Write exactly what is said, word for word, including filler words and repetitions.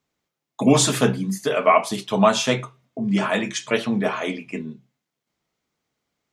Große Verdienste erwarb sich Tomaschek um die Heiligsprechung der hl.